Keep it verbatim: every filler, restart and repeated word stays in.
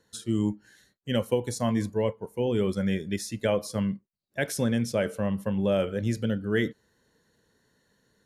who, you know, focus on these broad portfolios, and they, they seek out some excellent insight from, from Lev. And he's been a great